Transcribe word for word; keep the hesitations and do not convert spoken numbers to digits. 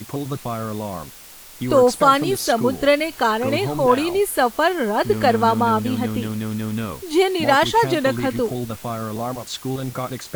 તોફાની સમુદ્રને કારણે હોળીની સફર રદ કરવામાં આવી હતી, જે નિરાશાજનક હતું.